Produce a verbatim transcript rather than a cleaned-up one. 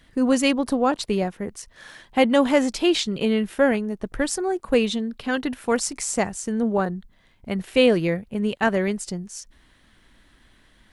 who was able to watch the efforts, had no hesitation in inferring that the personal equation counted for success in the one and failure in the other instance.